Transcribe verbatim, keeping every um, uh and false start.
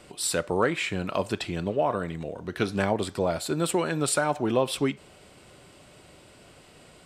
separation of the tea and the water anymore, because now it is glass. And this one in the South, we love sweet.